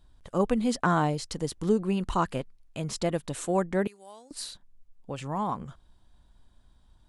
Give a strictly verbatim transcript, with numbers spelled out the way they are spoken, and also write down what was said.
to open his eyes to this blue-green pocket instead of to four dirty walls was wrong.